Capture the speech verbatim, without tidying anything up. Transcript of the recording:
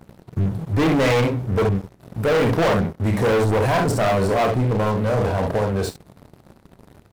big name, but very important, because what happens now is a lot of people don't know how important this